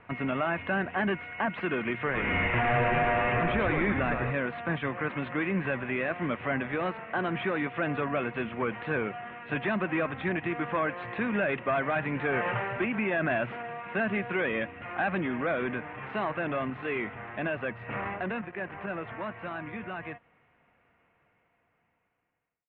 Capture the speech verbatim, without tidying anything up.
once in a lifetime, and it's absolutely free. I'm sure you'd like to hear a special Christmas greetings over the air from a friend of yours, and I'm sure your friends or relatives would too. So jump at the opportunity before it's too late by writing to B B M S, thirty-three Avenue Road, Southend-on-Sea in Essex. And don't forget to tell us what time you'd like it